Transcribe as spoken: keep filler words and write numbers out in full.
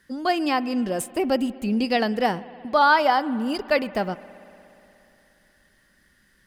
ಮುಂಬೈನ್ಯಾಗಿನ್ ರಸ್ತೆ ಬದಿ ತಿಂಡಿಗಳಂದ್ರ ಬಾಯಾಗ್ ನೀರ್ ಕಡಿತಾವ.